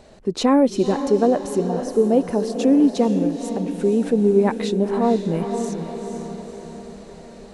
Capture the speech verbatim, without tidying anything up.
The charity that develops in us will make us truly generous and free from the reaction of hardness.